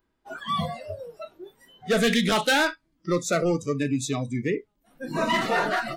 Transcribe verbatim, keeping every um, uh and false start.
Il a fait du gratin. Claude Sarraute revenait d'une séance d'U V.